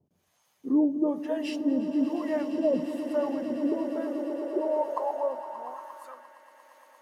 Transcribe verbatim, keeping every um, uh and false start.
Równocześnie wiruje wóz całym globem dookoła.